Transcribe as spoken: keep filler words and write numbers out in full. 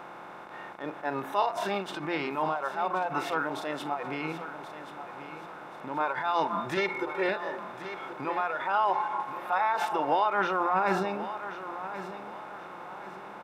And, and the thought seems to be, no matter how bad the circumstance might be, no matter how deep the pit, no matter how fast the waters are rising,